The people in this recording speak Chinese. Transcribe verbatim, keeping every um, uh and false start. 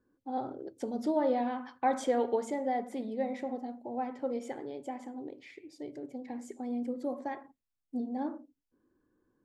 呃，怎么做呀？而且我现在自己一个人生活在国外，特别想念家乡的美食，所以就经常喜欢研究做饭。你呢？